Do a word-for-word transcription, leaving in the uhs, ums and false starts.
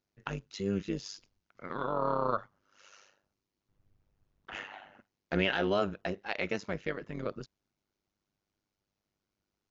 I do just. Uh, I mean, I love. I, I guess my favorite thing about this